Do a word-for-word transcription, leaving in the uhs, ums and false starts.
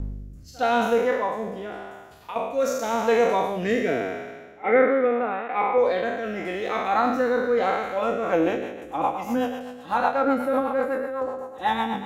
Stance लेके perform किया, आपको स्टांस लेके परफॉर्म नहीं करना। अगर कोई बंदा है आपको अटैक करने के लिए, आप आराम से अगर कोई आके कॉलर पकड़ ले, आप इसमें हाथ का भी इस्तेमाल कर सकते हो एंड